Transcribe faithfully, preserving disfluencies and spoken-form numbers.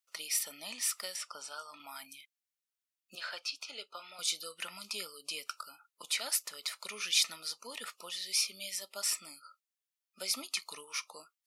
Крейсонельская сказала Мане. «Не хотите ли помочь доброму делу, детка, участвовать в кружечном сборе в пользу семей запасных? Возьмите кружку,